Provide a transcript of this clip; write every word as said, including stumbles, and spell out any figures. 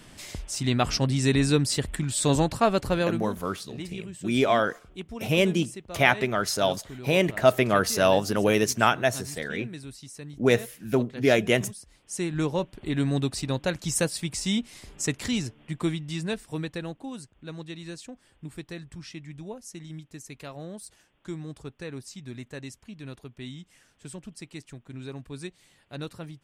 Si les marchandises et les hommes circulent sans entrave à travers le monde, les virus we are handicapping ourselves, handcuffing ourselves in a way that's not necessary with the, the identity. C'est l'Europe et le monde occidental qui s'asphyxient. Cette crise du covid dix-neuf remet-elle en cause la mondialisation? Nous fait-elle toucher du doigt ses limites et ses carences? Que montre-t-elle aussi de l'état d'esprit de notre pays? Ce sont toutes ces questions que nous allons poser à notre invité.